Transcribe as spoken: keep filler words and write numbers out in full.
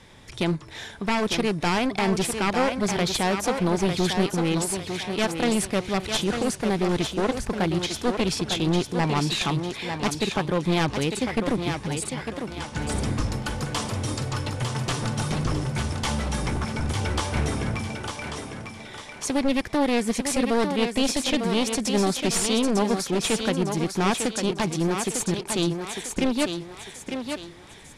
Ваучеры Дайн и Discover возвращаются в Новый Южный Уэльс, и австралийская пловчиха установила рекорд по количеству пересечений Ла-Манша. А теперь подробнее об этих и других новостях. Сегодня Виктория зафиксировала две тысячи двести девяносто семь новых случаев ковид девятнадцать и одиннадцать смертей. Премьер...